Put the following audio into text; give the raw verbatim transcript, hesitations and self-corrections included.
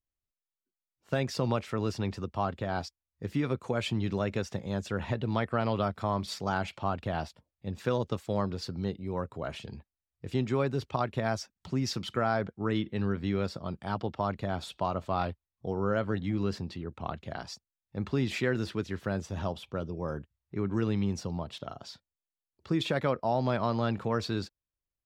Thanks so much for listening to the podcast. If you have a question you'd like us to answer, head to mikereinold.com slash podcast and fill out the form to submit your question. If you enjoyed this podcast, please subscribe, rate, and review us on Apple Podcasts, Spotify, or wherever you listen to your podcast. And please share this with your friends to help spread the word. It would really mean so much to us. Please check out all my online courses.